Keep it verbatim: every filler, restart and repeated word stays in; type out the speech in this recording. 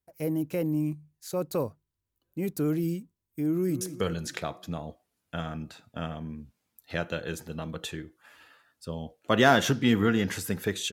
ẹnikẹ́ni sọ́tọ̀ nítorí irú ìdí. Berlin's club now, and um, Hertha is the number two. So, but yeah, it should be a really interesting fixture.